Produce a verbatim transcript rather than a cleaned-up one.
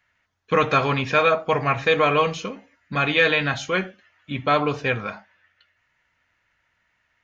Protagonizada por Marcelo Alonso, María Elena Sweet y Pablo Cerda.